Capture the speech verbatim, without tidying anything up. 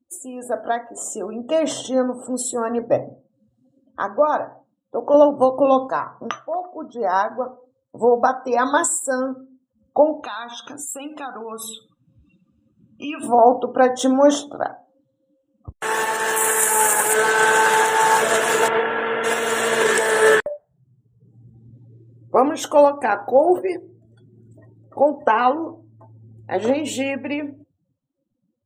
precisa para que seu intestino funcione bem. Agora, eu vou colocar um pouco de água, vou bater a maçã com casca, sem caroço, e volto para te mostrar. Vamos colocar couve com talo, a gengibre,